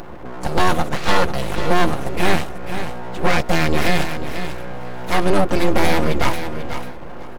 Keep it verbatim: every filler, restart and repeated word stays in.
The love of the family, the love of the girl, it's right there in your hand. Have an opening day every day.